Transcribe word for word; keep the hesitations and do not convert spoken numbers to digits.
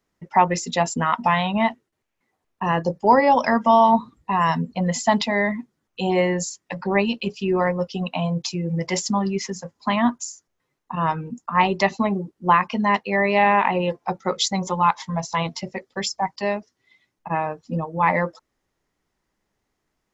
I'd probably suggest not buying it. Uh, the Boreal Herbal um, in the center is great if you are looking into medicinal uses of plants. Um, I definitely lack in that area. I approach things a lot from a scientific perspective of, you know, why are